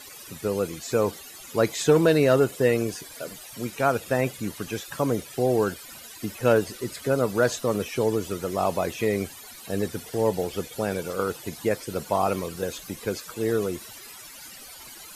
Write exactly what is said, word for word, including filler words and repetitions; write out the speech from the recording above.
ability. So like so many other things, we got to thank you for just coming forward, because it's going to rest on the shoulders of the Lao Baixing and the deplorables of planet Earth to get to the bottom of this, because clearly